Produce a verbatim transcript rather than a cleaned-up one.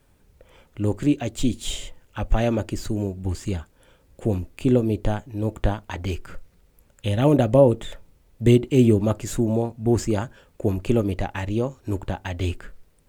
Lokri achich apaya ma Kisumu Busia kuom kilomita nukta adek. E roundabout bed e yo ma Kisumu Busia kuom kilomita ariyo nukta adek.